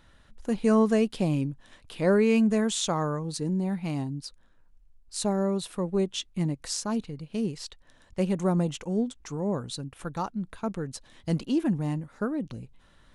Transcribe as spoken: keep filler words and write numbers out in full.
The hill they came, carrying their sorrows in their hands, sorrows for which, in excited haste, they had rummaged old drawers and forgotten cupboards, and even ran hurriedly,